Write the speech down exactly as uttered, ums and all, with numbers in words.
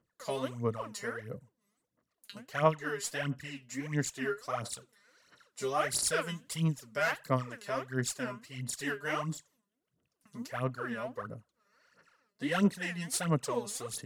Collingwood, Ontario. The Calgary Stampede Junior Steer Classic. July seventeenth, back on the Calgary Stampede Steer Grounds in Calgary, Alberta. The Young Canadian Seminole Associ-